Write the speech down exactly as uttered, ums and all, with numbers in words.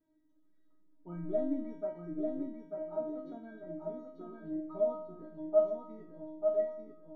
When blending is activated, alpha channel is used to encode the opacity of text